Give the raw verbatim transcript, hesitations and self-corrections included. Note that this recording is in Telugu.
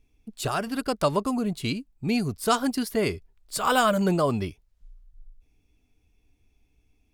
చారిత్రక తవ్వకం గురించి మీ ఉత్సాహం చూస్తే చాలా ఆనందంగా ఉంది!